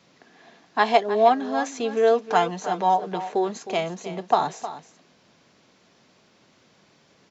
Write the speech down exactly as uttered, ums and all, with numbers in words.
I had warned her several times about the phone scams in the past